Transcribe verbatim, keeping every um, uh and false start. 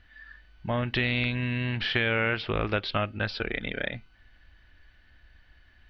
Mounting shares, well, that's not necessary anyway.